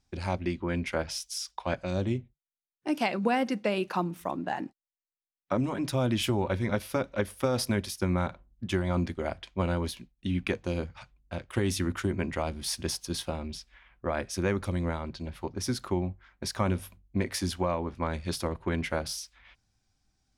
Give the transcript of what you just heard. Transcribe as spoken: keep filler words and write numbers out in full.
did have legal interests quite early. Okay, where did they come from then? I'm not entirely sure. I think I, fir- I first noticed them at, during undergrad when I was, you get the uh, crazy recruitment drive of solicitors firms, right? So they were coming around and I thought, this is cool. This kind of mixes well with my historical interests.